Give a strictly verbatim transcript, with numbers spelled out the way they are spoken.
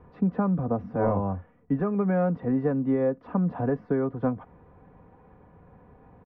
칭찬받았어요. 어. 이 정도면 제니잔디에 참 잘했어요 도장